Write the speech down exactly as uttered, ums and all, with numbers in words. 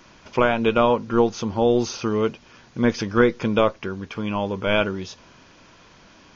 flattened it out, drilled some holes through it. It makes a great conductor between all the batteries.